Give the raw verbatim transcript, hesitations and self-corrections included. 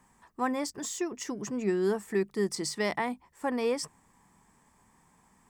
hvor næsten syv tusind jøder flygtede til Sverige for næsen